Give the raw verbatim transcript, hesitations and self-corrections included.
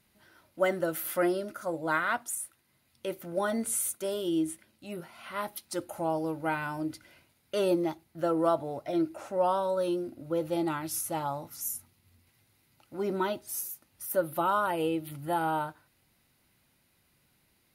When the frame collapses, if one stays, you have to crawl around in the rubble and crawling within ourselves. We might survive the